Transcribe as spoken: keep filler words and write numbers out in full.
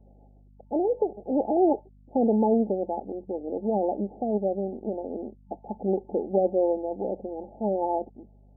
And I think what I find amazing about these women as well, like you say, they're in, you know, in apocalyptic weather and they're working on hard